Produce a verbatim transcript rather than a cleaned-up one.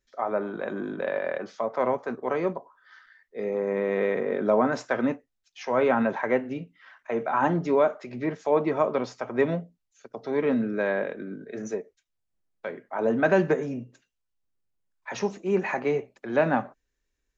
على الفترات القريبة. لو أنا استغنيت شوية عن الحاجات دي هيبقى عندي وقت كبير فاضي هقدر استخدمه في تطوير الذات. طيب على المدى البعيد هشوف ايه الحاجات اللي انا